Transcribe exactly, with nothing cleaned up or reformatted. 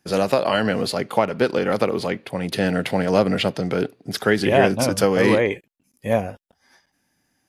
Is that I thought Iron Man was like quite a bit later. I thought it was like twenty ten or twenty eleven or something, but it's crazy. Yeah, to hear no, it's oh eight. Yeah.